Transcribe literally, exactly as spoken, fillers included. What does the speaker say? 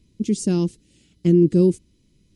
yourself and go